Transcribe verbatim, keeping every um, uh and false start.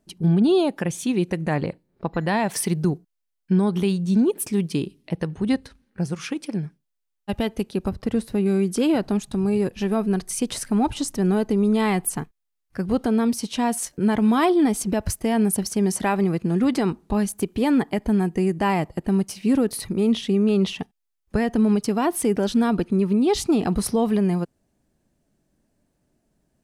умнее, красивее и так далее, попадая в среду. Но для единиц людей это будет разрушительно. Опять-таки повторю свою идею о том, что мы живем в нарциссическом обществе, но это меняется. Как будто нам сейчас нормально себя постоянно со всеми сравнивать, но людям постепенно это надоедает, это мотивирует все меньше и меньше. Поэтому мотивация должна быть не внешней, обусловленной вот